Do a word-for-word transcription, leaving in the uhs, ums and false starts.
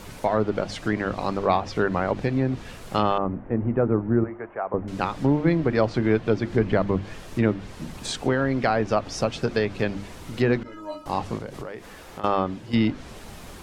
far the best screener on the roster, in my opinion. Um, and he does a really good job of not moving, but he also good, does a good job of, you know, squaring guys up such that they can get a good run off of it, right? Um, he